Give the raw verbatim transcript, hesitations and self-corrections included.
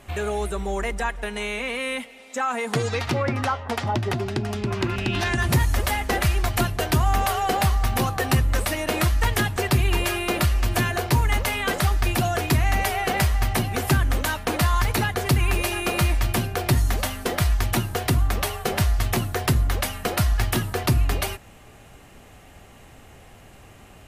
रोज मोड़े जट ने चाहे होवे कोई लख खजदी मैं जट दे ड्रीम बदलो बहुत नित सिर उत्ते नचदी चल पुणे ते आ शौकी गोरीए नी सानू ना पिनार कचदी